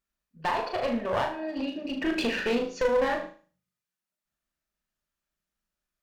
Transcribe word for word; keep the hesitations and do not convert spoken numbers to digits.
Weiter im Norden liegen die Duty-Free-Zonen